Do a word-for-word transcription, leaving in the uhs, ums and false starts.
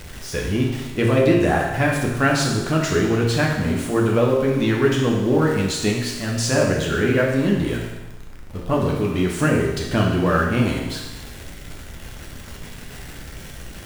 said he. If I did that, half the press of the country would attack me for developing the original war instincts and savagery of the Indian. The public would be afraid to come to our games.